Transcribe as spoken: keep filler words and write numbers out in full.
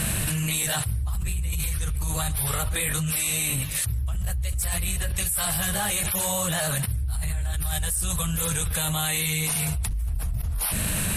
പാമ്പിനെ എതിർക്കുവാൻ പുറപ്പെടുന്നേ. പണ്ടത്തെ ചരിതത്തിൽ സഹതായ പോലവൻ അയാളാൻ മനസ്സുകൊണ്ടൊരുക്കമായേ.